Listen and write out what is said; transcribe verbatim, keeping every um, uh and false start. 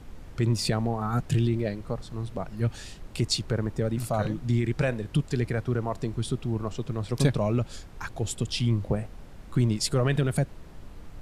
pensiamo a Thrilling Anchor se non sbaglio, che ci permetteva di, far, okay. di riprendere tutte le creature morte in questo turno sotto il nostro controllo sì. a costo cinque, quindi sicuramente un effetto